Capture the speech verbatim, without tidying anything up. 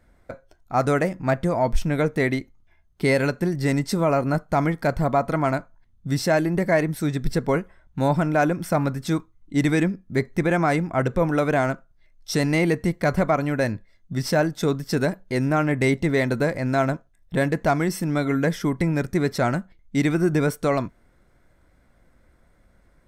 അതോടെ മറ്റു ഓപ്ഷനുകൾ തേടി. കേരളത്തിൽ ജനിച്ചു വളർന്ന തമിഴ് കഥാപാത്രമാണ്. വിശാലിൻ്റെ കാര്യം സൂചിപ്പിച്ചപ്പോൾ മോഹൻലാലും സമ്മതിച്ചു. ഇരുവരും വ്യക്തിപരമായും അടുപ്പമുള്ളവരാണ്. ചെന്നൈയിലെത്തി കഥ പറഞ്ഞുടൻ വിശാൽ ചോദിച്ചത് എന്നാണ് ഡേറ്റ് വേണ്ടത് എന്നാണ്. രണ്ട് തമിഴ് സിനിമകളുടെ ഷൂട്ടിംഗ് നിർത്തിവെച്ചാണ് ഇരുപത് ദിവസത്തോളം